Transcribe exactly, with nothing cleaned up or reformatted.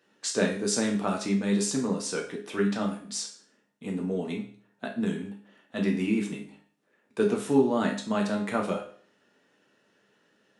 Next day, the same party made a similar circuit three times, in the morning, at noon, and in the evening, that the full light might uncover